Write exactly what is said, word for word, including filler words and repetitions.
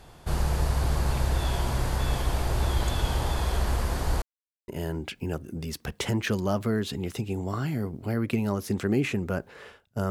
And, you know, these potential lovers, and you're thinking, why are, why are we getting all this information? But um,